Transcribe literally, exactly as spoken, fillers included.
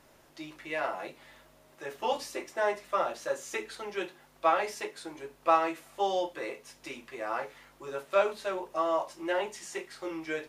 D P I, the forty-six ninety-five says six hundred by six hundred by four bit D P I with a PhotoArt ninety-six hundred